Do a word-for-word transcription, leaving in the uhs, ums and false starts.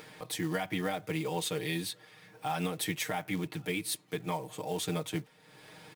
not too rappy rap, but he also is uh, not too trappy with the beats, but not also not too